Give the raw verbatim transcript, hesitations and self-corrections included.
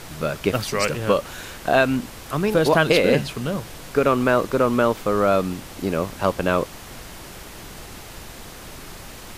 uh, gifts That's and right, stuff. Yeah. But um, I mean, first-hand well, experience from Mel. Good on Mel. Good on Mel for um, you know helping out.